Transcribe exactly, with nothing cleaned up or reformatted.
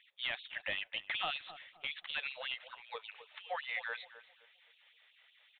yesterday because he's been in the league for more than four years.